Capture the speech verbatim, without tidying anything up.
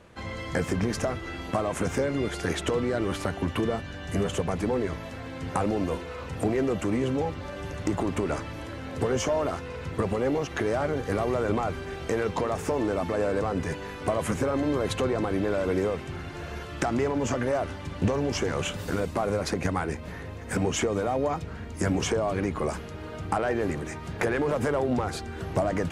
El ciclista para ofrecer nuestra historia, nuestra cultura y nuestro patrimonio al mundo, uniendo turismo y cultura. Por eso ahora proponemos crear el Aula del Mar, en el corazón de la playa de Levante, para ofrecer al mundo la historia marinera de Benidorm. También vamos a crear dos museos en el Parc de la Sèquia Mare, el Museo del Agua y el Museo Agrícola, al aire libre. Queremos hacer aún más para que